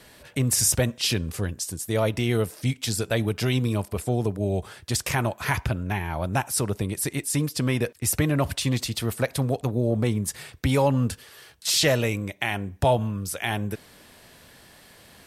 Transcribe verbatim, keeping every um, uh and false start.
in suspension, for instance. The idea of futures that they were dreaming of before the war just cannot happen now, and that sort of thing. It's, it seems to me that it's been an opportunity to reflect on what the war means beyond shelling and bombs and